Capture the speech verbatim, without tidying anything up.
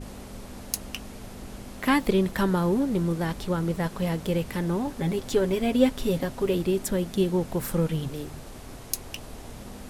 Catherine Kamau ni muthaki wa mithako ya ngerekano na ni kionereria kiega kuri airitu aingi guku bururi-ini.